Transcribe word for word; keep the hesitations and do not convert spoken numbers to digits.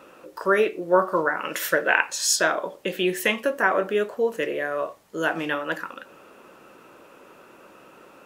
great workaround for that. So if you think that that would be a cool video, let me know in the comments.